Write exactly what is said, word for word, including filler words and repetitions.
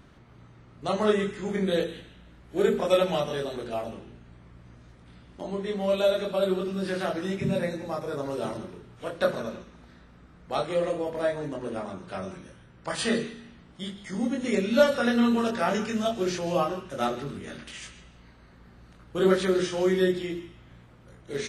നമ്മൾ ഈ ക്യൂബിന്റെ ഒരു പ്രതലം മാത്രമേ നമ്മൾ കാണുന്നുള്ളൂ. മമ്മൂട്ടി മോഹൻലാലൊക്കെ പല രൂപത്തിന് ശേഷം അഭിനയിക്കുന്ന രംഗത്ത് മാത്രമേ നമ്മൾ കാണുന്നുള്ളൂ, ഒറ്റ പ്രതലം. ബാക്കിയുള്ള കോപ്രായങ്ങളും നമ്മൾ കാണാൻ കാണുന്നില്ല. പക്ഷേ ഈ ക്യൂബിന്റെ എല്ലാ തലങ്ങളും കൂടെ കാണിക്കുന്ന ഒരു ഷോ ആണ് യഥാർത്ഥ റിയാലിറ്റി ഷോ. ഒരുപക്ഷെ ഒരു ഷോയിലേക്ക്